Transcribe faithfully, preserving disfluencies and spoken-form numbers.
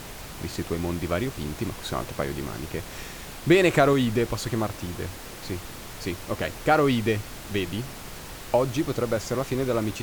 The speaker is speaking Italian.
visti i tuoi mondi variopinti, ma questo è un altro paio di maniche. Bene, caro Ide, posso chiamarti Ide? Sì, sì, ok. Caro Ide, vedi? Oggi potrebbe essere la fine dell'amicizia